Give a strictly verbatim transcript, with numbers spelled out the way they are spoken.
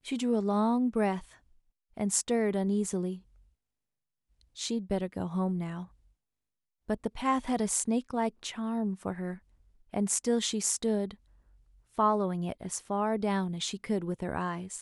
She drew a long breath and stirred uneasily. She'd better go home now. But the path had a snake-like charm for her, and still she stood, following it as far down as she could with her eyes.